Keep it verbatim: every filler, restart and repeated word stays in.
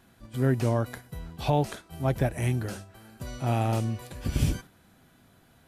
It's very dark. Hulk, like that anger. Um,